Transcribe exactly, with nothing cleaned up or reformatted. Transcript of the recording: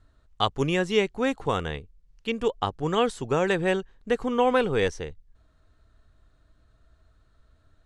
আপুনি আজি একোৱেই খোৱা নাই কিন্তু আপোনাৰ ছুগাৰ লেভেল দেখোন নৰ্মেল হৈ আছে!